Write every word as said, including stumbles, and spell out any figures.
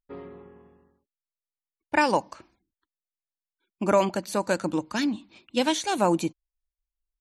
Пролог. Громко цокая каблуками, я вошла в аудиторию.